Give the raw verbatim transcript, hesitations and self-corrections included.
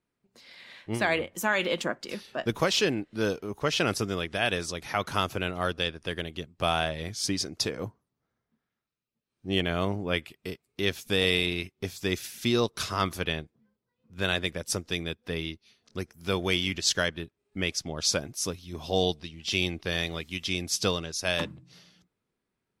Sorry, to, sorry to interrupt you. But the question, the question on something like that is like, how confident are they that they're going to get by season two? You know, like if they if they feel confident, then I think that's something that they like. The way you described it makes more sense. Like you hold the Eugene thing, like Eugene's still in his head,